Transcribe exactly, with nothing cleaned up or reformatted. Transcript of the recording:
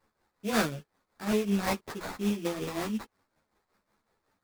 Well, I'd like to see your land.